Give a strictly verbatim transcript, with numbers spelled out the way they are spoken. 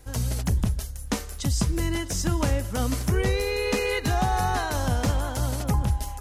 Just minutes away from freedom.